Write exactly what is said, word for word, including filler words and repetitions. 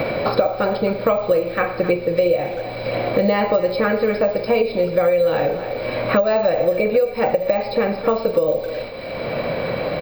stop functioning properly has to be severe, and therefore the chance of resuscitation is very low. However, it will give your pet the best chance possible